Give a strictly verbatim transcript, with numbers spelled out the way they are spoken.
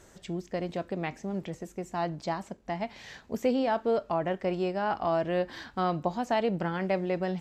Choose करें जो आपके मैक्सिमम ड्रेसेस के साथ जा सकता है, उसे ही आप ऑर्डर करिएगा। और बहुत सारे ब्रांड अवेलेबल हैं,